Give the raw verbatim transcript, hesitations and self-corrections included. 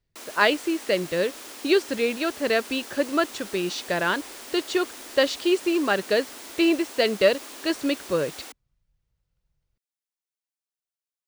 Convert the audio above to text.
I C centre یُس radio therapy خدمت چھُ پیش کران تہٕ چھُکھ تشخیصی مرکز تِہنٛدِ سینٹر قٕسمٕک پٲٹھۍ۔